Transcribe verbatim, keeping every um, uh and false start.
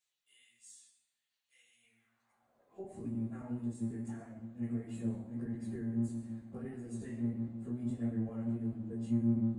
is a, hopefully not only just a good time and a great show and a great experience, but it is a statement from each and every one of you that you